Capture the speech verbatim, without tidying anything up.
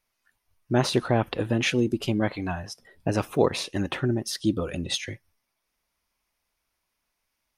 Mastercraft eventually became recognized as a force in the tournament ski boat industry.